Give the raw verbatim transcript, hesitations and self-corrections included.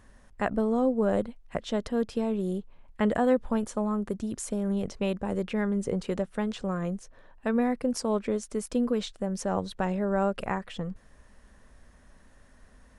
at Belleau Wood, at Château-Thierry, and other points along the deep salient made by the Germans into the French lines, American soldiers distinguished themselves by heroic action.